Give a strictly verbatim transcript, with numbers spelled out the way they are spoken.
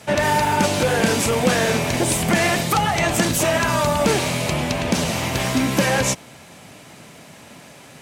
What happens when the Spitfire's in town? There's